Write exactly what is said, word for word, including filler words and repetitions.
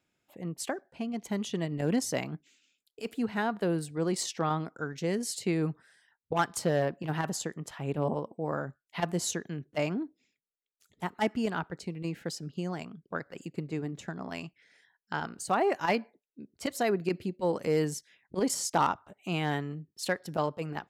and start paying attention and noticing if you have those really strong urges to want to, you know, have a certain title or have this certain thing. That might be an opportunity for some healing work that you can do internally. Um, so I, I tips I would give people is really stop and start developing that